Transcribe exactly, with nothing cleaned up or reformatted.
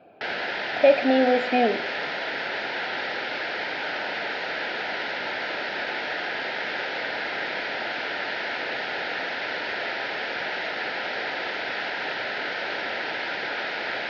Take me with you.